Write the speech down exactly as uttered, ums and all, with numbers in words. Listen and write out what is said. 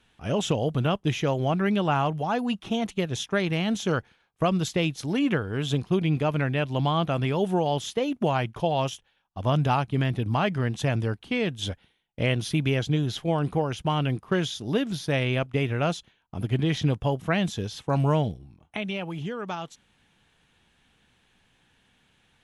I also opened up the show wondering aloud why we can't get a straight answer from the state's leaders, including Governor Ned Lamont, on the overall statewide cost of undocumented migrants and their kids. And C B S News foreign correspondent Chris Livesay updated us on the condition of Pope Francis from Rome. And yeah, we hear about